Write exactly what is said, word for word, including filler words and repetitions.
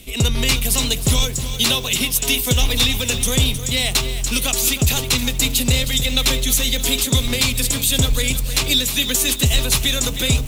Into me cause I'm the GOAT. You know it hits different, I've been living a dream. Yeah, look up sick cut in the dictionary and I bet you see a picture of me. Description it reads, illest lyricist to ever spit on the beat.